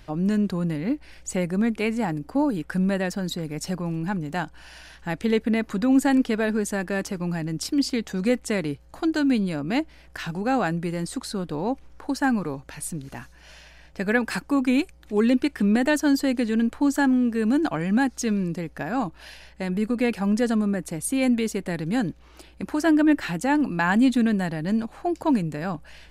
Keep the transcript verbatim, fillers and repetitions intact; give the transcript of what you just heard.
없는 돈을 세금을 떼지 않고 이 금메달 선수에게 제공합니다. 아, 필리핀의 부동산 개발 회사가 제공하는 침실 두 개짜리 콘도미니엄에 가구가 완비된 숙소도 포상으로 받습니다. 자, 그럼 각국이 올림픽 금메달 선수에게 주는 포상금은 얼마쯤 될까요? 미국의 경제 전문 매체 씨엔비씨에 따르면 포상금을 가장 많이 주는 나라는 홍콩인데요.